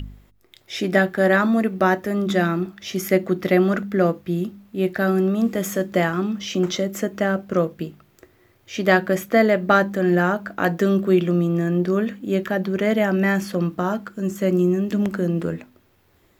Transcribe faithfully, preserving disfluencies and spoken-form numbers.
Și dacă ramuri bat în geam și se cutremur plopii, e ca în minte să te am și încet să te apropii. Și dacă stele bat în lac, adâncul luminându-l, e ca durerea mea s-o împac, înseninându-mi gândul.